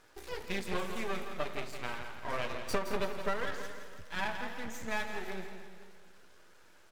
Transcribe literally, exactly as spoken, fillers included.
Here's one he looked like a snack already. So for the first African snack we're going to